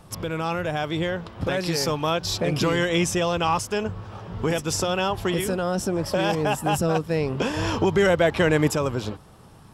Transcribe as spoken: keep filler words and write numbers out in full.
It's been an honor to have you here. Pleasure. Thank you so much. Thank Enjoy you. your A C L in Austin. We have the sun out for you. It's an awesome experience, this whole thing. We'll be right back here on Emmy Television.